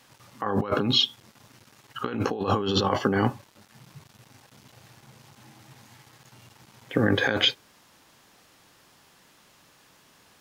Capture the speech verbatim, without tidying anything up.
our weapons. Let's go ahead and pull the hoses off for now. So we're going to attach